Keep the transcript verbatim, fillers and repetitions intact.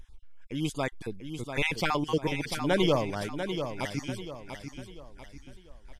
I use like the, I use like the anti logo, which none of y'all like. None of y'all like. I can use it.